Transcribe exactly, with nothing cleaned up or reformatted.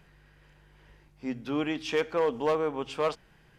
И дури чека од благој во чврст